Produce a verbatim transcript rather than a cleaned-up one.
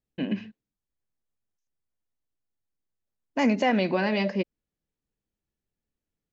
嗯，那你在美国那边可以。